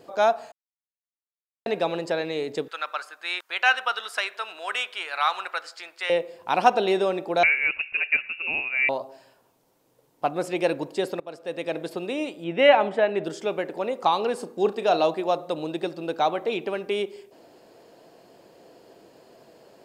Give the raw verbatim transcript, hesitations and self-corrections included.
గమనించాలని చెబుతున్న పరిస్థితి. పీఠాధిపతులు సైతం మోడీకి రాముని ప్రతిష్ఠించే అర్హత లేదు అని కూడా పద్మశ్రీ గారు గుర్తు చేస్తున్న పరిస్థితి అయితే కనిపిస్తుంది. ఇదే అంశాన్ని దృష్టిలో పెట్టుకొని కాంగ్రెస్ పూర్తిగా లౌకికవాదంతో ముందుకెళ్తుంది కాబట్టి ఇటువంటి